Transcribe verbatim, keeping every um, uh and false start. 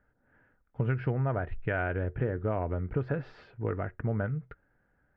Konstruksjonen av verket er preget av en prosess hvor hvert moment